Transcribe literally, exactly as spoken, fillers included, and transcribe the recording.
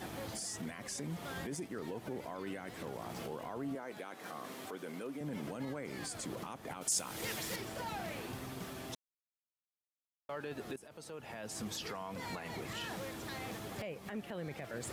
Snacksing? Visit your local R E I co-op or R E I dot com for the million and one ways to opt outside. Started. This episode has some strong language. Hey, I'm Kelly McEvers.